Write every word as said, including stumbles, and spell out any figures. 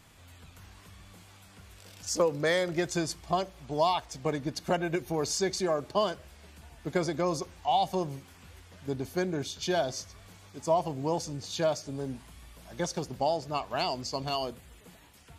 So Mann gets his punt blocked, but he gets credited for a six-yard punt because it goes off of the defender's chest. It's off of Wilson's chest, and then I guess because the ball's not round, somehow it